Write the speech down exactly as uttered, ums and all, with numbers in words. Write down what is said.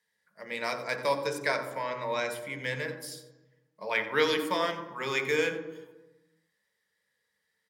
I mean, I, I thought this got fun the last few minutes. Like, really fun, really good.